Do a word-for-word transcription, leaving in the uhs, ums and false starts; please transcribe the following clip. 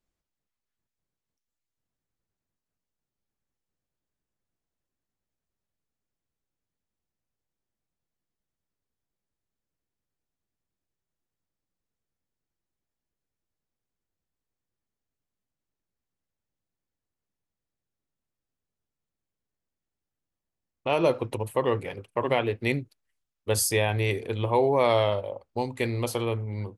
لا لا، كنت بتفرج يعني بتفرج على الاتنين. بس يعني اللي هو ممكن مثلا